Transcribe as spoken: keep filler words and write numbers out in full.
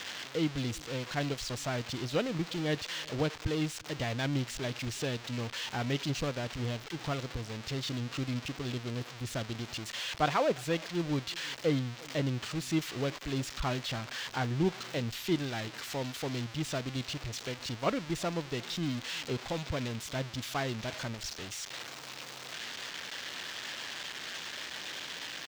ableist uh, kind of society is when you're looking at workplace dynamics, like you said, you know, uh, making sure that we have equal representation, including people living with disabilities. But how exactly would a an inclusive workplace culture uh, look and feel like from, from a disability perspective? What would be some of the key uh, components that define that kind of space?